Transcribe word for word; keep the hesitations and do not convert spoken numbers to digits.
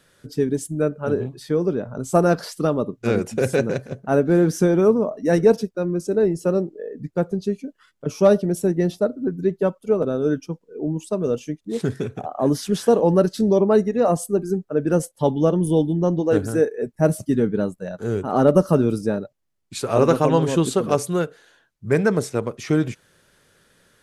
çevresinden Hı hı. hani şey olur ya hani sana yakıştıramadım hani Evet. gibisinden. Hani böyle bir söyle olur mu? Yani gerçekten mesela insanın e, dikkatini çekiyor. Ya şu anki mesela gençlerde de direkt yaptırıyorlar. Yani öyle çok e, umursamıyorlar. Çünkü niye? A- Alışmışlar. Onlar için normal geliyor. Aslında bizim hani biraz tabularımız olduğundan Hı dolayı bize hı. e, ters geliyor biraz da yani. Ha, Evet. arada kalıyoruz yani. İşte arada Arada kalma kalmamış muhabbeti olsak oluyor. aslında ben de mesela bak- şöyle